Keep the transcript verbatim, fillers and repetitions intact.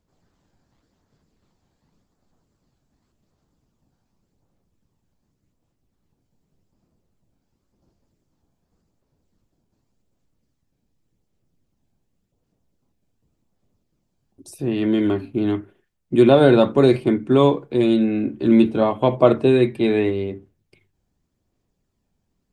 Sí, me imagino. Yo la verdad, por ejemplo, en, en mi trabajo, aparte de que de